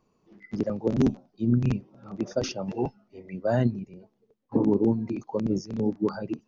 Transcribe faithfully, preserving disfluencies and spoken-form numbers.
ngira ngo ni imwe mu bifasha ngo imibanire n'u Burundi ikomeze nubwo hari